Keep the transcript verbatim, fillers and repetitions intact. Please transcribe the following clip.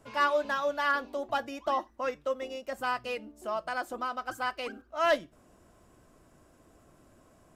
Kauna-unahan tupa dito. Hoy, tumingin ka sa akin. So, tara, sumama ka sa akin. Hoy!